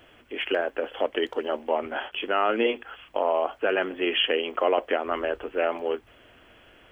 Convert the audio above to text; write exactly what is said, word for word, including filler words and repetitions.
és lehet ezt hatékonyabban csinálni. Az elemzéseink alapján, amelyet az elmúlt